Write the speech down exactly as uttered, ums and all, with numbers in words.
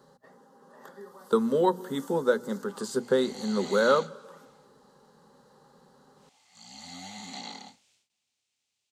The more people that can participate in the web,